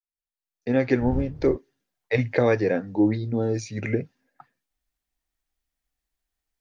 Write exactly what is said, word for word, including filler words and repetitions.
En aquel momento, el caballerango vino a decirle